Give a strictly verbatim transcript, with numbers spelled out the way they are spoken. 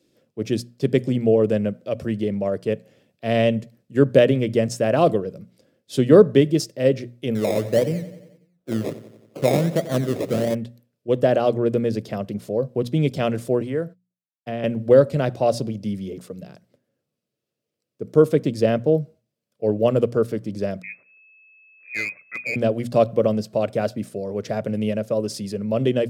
which is typically more than a, a pregame market, and you're betting against that algorithm. So your biggest edge in log betting is trying to understand what that algorithm is accounting for, what's being accounted for here, and where can I possibly deviate from that. The perfect example, or one of the perfect examples that we've talked about on this podcast before, which happened in the N F L this season, a Monday Night